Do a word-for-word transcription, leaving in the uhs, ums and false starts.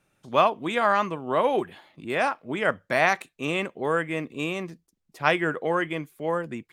Well, we are on the road. Yeah, we are back in Oregon, in Tigard, Oregon for the